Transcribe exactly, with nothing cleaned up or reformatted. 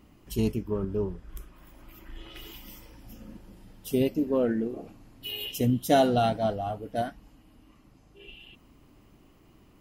చేతిగోళ్ళు చేతిగోళ్ళు చెంచాల్లాగా లాగుట,